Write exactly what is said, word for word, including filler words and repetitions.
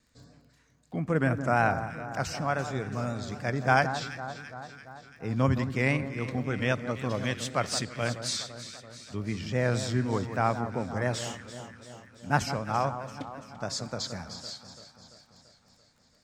Cumprimentar as senhoras e irmãs de caridade, em nome de quem eu cumprimento naturalmente os participantes do vigésimo oitavo Congresso Nacional das Santas Casas.